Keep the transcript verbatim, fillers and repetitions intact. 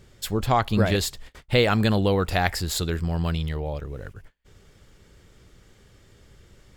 So we're talking right. just, hey, I'm going to lower taxes so there's more money in your wallet or whatever.